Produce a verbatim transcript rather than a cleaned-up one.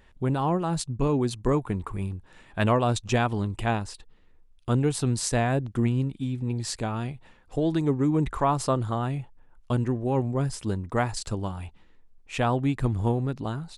When our last bow is broken, Queen, and our last javelin cast, under some sad green evening sky, holding a ruined cross on high, under warm westland grass to lie, shall we come home at last?